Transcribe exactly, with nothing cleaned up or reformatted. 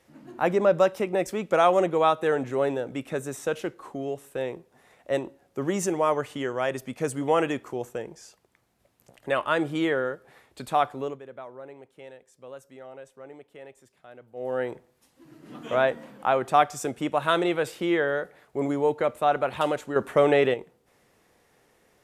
I get my butt kicked next week, but I want to go out there and join them because it's such a cool thing. And the reason why we're here, right, is because we want to do cool things. Now, I'm here to talk a little bit about running mechanics, but let's be honest, running mechanics is kind of boring, right? I would talk to some people. How many of us here, when we woke up, thought about how much we were pronating?